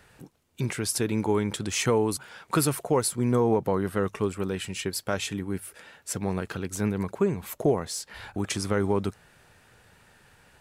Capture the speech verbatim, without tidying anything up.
interested in going to the shows? Because, of course, we know about your very close relationship, especially with someone like Alexander McQueen, of course, which is very well documented.